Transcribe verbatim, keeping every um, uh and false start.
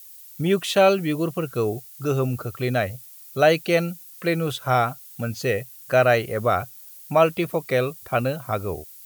म्यूकसाल बिगुरफोरखौ गोहोम खोख्लैनाय लाइकेन प्लेनुसहा मोनसे गाराय एबा माल्टीफकेल थानो हागौ।